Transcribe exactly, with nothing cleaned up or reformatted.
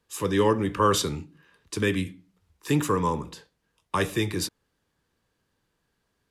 for the ordinary person to maybe think for a moment, I think is